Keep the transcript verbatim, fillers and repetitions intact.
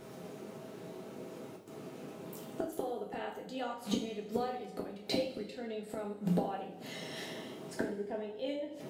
Let's follow the path that deoxygenated blood is going to take, returning from the body. It's going to be coming in